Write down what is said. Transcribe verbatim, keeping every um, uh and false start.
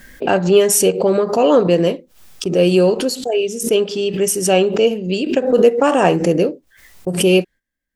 a vir a ser como a Colômbia, né? Que daí outros países têm que precisar intervir para poder parar, entendeu? Porque